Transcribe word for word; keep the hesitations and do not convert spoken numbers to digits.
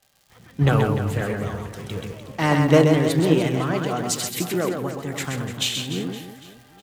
know very well what they're doing. And then there's me, and my job is to figure out what they're trying to achieve